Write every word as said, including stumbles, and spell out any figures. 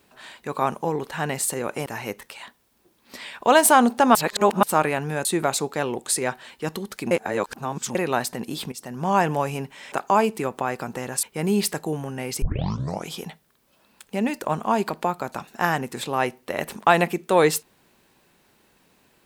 joka on ollut hänessä jo etähetkeä. Olen saanut tämän sarjan myötä syväsukelluksia ja tutkimuksia, jotka on erilaisten ihmisten maailmoihin, aitiopaikan tehdä ja niistä kummunneisiin noihin. Ja nyt on aika pakata äänityslaitteet, ainakin toista.